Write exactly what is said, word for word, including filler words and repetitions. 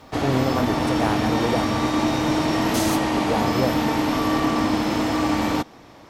พรุ่งนี้มันอยู่ราชการนะรู้หรือยังยาวด้วย